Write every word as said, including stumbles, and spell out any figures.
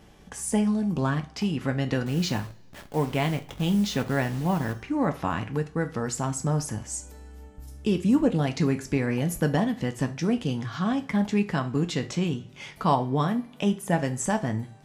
Ceylon black tea from Indonesia. Organic cane sugar and water purified with reverse osmosis. If you would like to experience the benefits of drinking high country kombucha tea, call one eight seven seven,